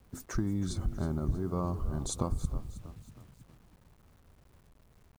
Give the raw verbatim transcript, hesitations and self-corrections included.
With trees and a river and stuff.